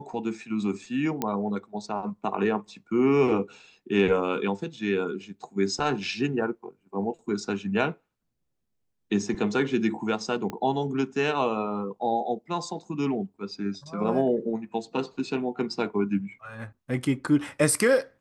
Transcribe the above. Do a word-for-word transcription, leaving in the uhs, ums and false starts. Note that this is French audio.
cours de philosophie, on a, on a commencé à me parler un petit peu. euh, et, euh, et en fait, j'ai euh, j'ai trouvé ça génial, quoi. J'ai vraiment trouvé ça génial. Et c'est comme ça que j'ai découvert ça. Donc en Angleterre, euh, en, en plein centre de Londres, quoi. C'est c'est Ouais, ouais. vraiment, on n'y pense pas spécialement comme ça, quoi, au début. Ouais. Ok, cool. Est-ce que